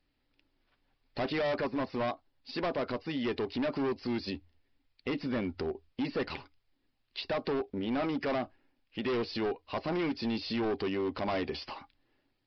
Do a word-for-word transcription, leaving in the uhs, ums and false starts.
滝川一益は柴田勝家と気脈を通じ、越前と伊勢から、北と南から秀吉を挟み撃ちにしようという構えでした。